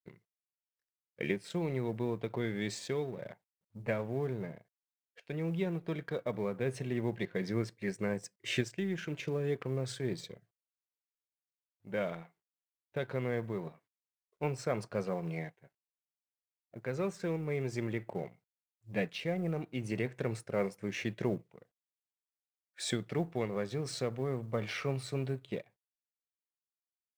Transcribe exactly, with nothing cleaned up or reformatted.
Лицо у него было такое веселое, довольное, что Нилге только обладателя его приходилось признать счастливейшим человеком на свете. Да, так оно и было. Он сам сказал мне это. Оказался он моим земляком, датчанином и директором странствующей труппы. Всю труппу он возил с собой в большом сундуке.